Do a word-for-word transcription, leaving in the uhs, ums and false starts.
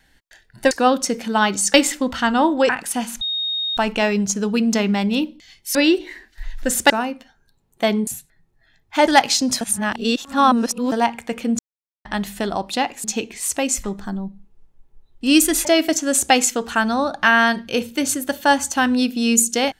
Scroll to Kaleidos Graceful panel, which access by going to the window menu. Three, the scribe, then head selection to select the container and fill objects. Tick Spacefill panel. Use the over to the Spacefill panel, and if this is the first time you've used it,